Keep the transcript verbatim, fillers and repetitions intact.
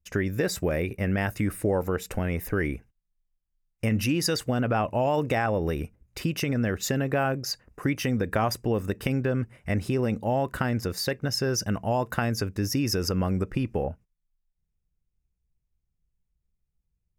this way in Matthew four, verse twenty-three. And Jesus went about all Galilee, teaching in their synagogues, preaching the gospel of the kingdom, and healing all kinds of sicknesses and all kinds of diseases among the people.